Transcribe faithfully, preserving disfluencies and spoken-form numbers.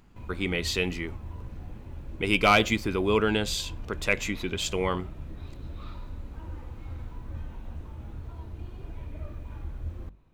where he may send you. May he guide you through the wilderness, protect you through the storm.